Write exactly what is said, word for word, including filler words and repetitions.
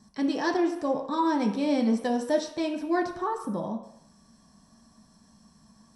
And the others go on again as though such things weren't possible.